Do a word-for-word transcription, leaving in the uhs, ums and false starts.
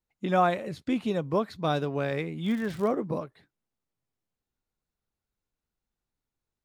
You know, I speaking of books, by the way, you just wrote a book.